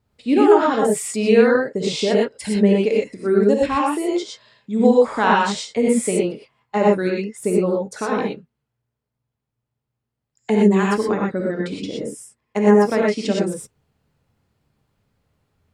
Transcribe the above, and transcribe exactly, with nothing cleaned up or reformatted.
If you don't know how to steer the ship to make it through the passage, you will crash and sink every single time. And that's what my program teaches. And that's what I teach on this